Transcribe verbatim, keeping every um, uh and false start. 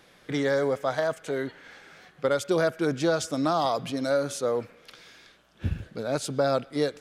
radio if I have to, but I still have to adjust the knobs, you know, so, but that's about it.